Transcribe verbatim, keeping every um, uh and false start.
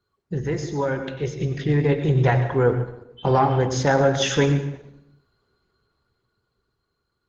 This work is included in that group, along with several string